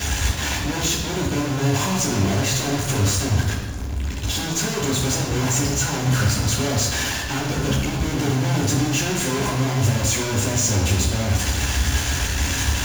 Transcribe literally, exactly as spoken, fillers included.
which would have been more heartily relished on the first step. She told us what a massive time Christmas was, and that people did well to be cheerful on the anniversary of their soldier's birth.